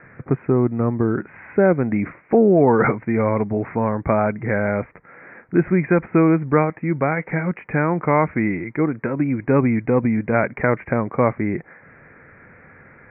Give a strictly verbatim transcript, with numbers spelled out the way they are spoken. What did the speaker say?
Episode number seventy-four of the Audible Farm Podcast. This week's episode is brought to you by Couchtown Coffee. Go to w w w dot couchtown coffee